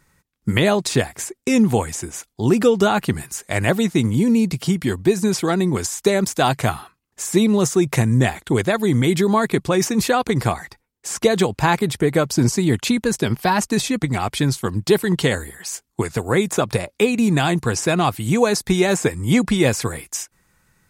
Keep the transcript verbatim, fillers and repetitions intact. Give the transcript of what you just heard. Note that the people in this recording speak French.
Mail checks, invoices, legal documents, and everything you need to keep your business running with Stamps dot com. Seamlessly connect with every major marketplace and shopping cart. Schedule package pickups and see your cheapest and fastest shipping options from different carriers, with rates up to eighty-nine percent off U S P S and U P S rates.